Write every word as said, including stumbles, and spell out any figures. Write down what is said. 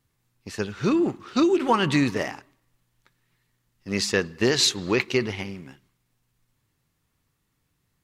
He said, who, who would want to do that? And he said, this wicked Haman.